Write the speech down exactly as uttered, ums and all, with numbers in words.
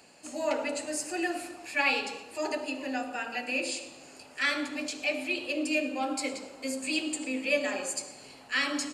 War which was full of pride for the people of Bangladesh, and which every Indian wanted this dream to be realized. And